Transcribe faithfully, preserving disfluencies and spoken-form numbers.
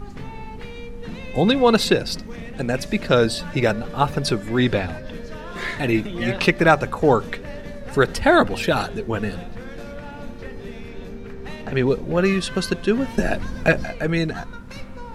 Only one assist, and that's because he got an offensive rebound. And he, yeah. he kicked it out the cork for a terrible shot that went in. I mean, what, what are you supposed to do with that? I, I mean,